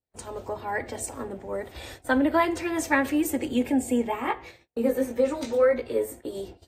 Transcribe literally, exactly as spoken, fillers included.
anatomical heart just on the board. So I'm going to go ahead and turn this around for you so that you can see that, because this visual board is a